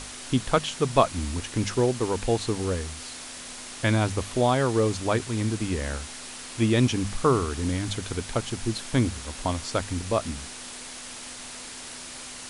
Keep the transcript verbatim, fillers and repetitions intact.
He touched the button which controlled the repulsive rays, and as the flyer rose lightly into the air, the engine purred in answer to the touch of his finger upon a second button.